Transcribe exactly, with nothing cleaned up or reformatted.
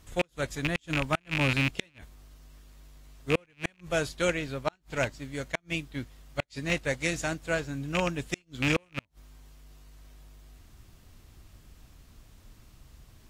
forced vaccination of animals in Kenya. We all remember stories of anthrax. If you're coming to vaccinate against anthrax and know the things we all know.